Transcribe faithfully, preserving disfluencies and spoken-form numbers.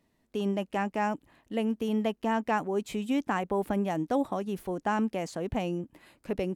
電力價格令電力價格會處於大部分人都可以負擔嘅水平。佢並